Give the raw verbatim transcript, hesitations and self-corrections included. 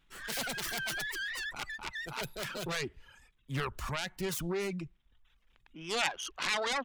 Wait, your practice wig? Yes. How else